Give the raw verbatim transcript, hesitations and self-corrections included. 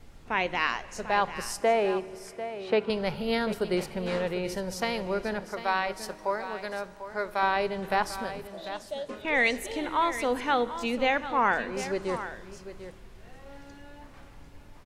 that. It's about the state shaking the hands with these communities and saying we're going to provide support, we're going to provide investment. Parents can also help do their part. With your